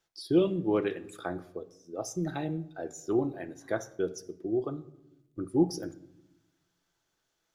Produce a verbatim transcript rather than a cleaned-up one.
Zürn wurde in Frankfurt-Sossenheim als Sohn eines Gastwirts geboren und wuchs in